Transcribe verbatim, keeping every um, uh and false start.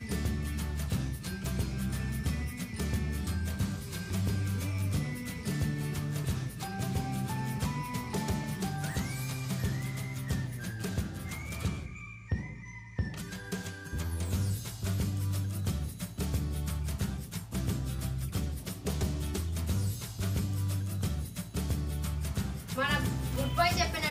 మన good bye చెప్పిన